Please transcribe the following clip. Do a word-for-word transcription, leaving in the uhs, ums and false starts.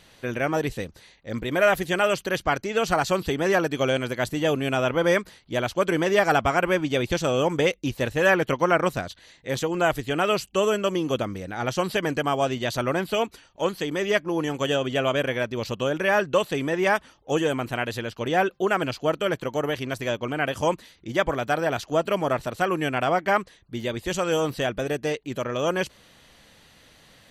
El Real Madrid C. En primera de aficionados, tres partidos. A las once y media, Atlético Leones de Castilla, Unión Adarve B. Y a las cuatro y media, Galapagar B, Villaviciosa de Odón B. Y Cerceda, Electrocola Rozas. En segunda de aficionados, todo en domingo también. A las once, Mentema Boadilla, San Lorenzo. Once y media, Club Unión Collado Villalba B, Recreativo Soto del Real. Doce y media, Hoyo de Manzanares El Escorial. Una menos cuarto, Electrocor B, Gimnástica de Colmenarejo. Y ya por la tarde, a las cuatro, Morar Zarzal, Unión Aravaca. Villaviciosa de Once, Alpedrete y Torrelodones.